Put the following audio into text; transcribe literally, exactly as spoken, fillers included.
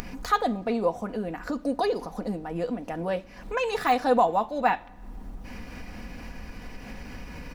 ถ้าเกิดมึงไปอยู่กับคนอื่นอะคือกูก็อยู่กับคนอื่นมาเยอะเหมือนกันเว้ยไม่มีใครเคยบอกว่ากูแบบ